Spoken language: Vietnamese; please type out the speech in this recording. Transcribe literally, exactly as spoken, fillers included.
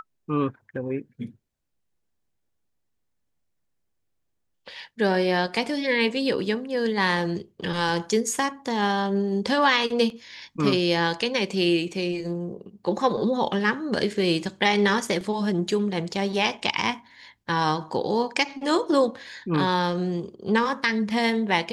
Ừ, đồng ý. Rồi ờ, cái thứ hai, ví dụ giống như là ờ, chính sách ờ, thuế quan đi, Ừ, thì ờ, cái này thì thì cũng không ủng hộ lắm, bởi vì thật ra nó sẽ vô hình chung làm cho giá cả ờ, của các nước luôn ừ, ờ, nó tăng thêm, và